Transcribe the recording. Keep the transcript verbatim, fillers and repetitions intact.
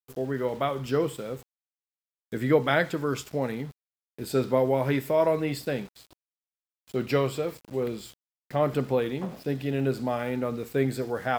before we go, about Joseph. If you go back to verse twenty, it says, but while he thought on these things. So Joseph was contemplating, thinking in his mind on the things that were happening